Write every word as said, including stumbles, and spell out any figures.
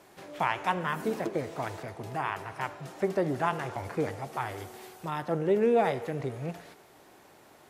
ฝายกั้นน้ำที่จะเกิดก่อนเขื่อนขุนด่านนะครับซึ่งจะอยู่ด้านในของเขื่อนเข้าไปมาจนเรื่อยๆจนถึง